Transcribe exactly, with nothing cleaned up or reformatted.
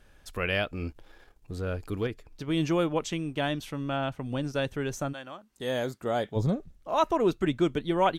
spread out, and it was a good week. Did we enjoy watching games from uh, from Wednesday through to Sunday night? Yeah, it was great, wasn't it? I thought it was pretty good, but you're right.